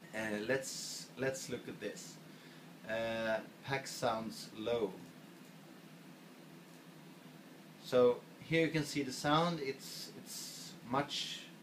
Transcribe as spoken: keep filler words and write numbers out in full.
Uh, let's let's look at this. Uh, pack sounds low. So here you can see the sound. It's it's much